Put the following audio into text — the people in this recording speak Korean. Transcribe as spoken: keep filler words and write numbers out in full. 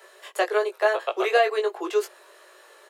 자, 그러니까 우리가 알고 있는 고조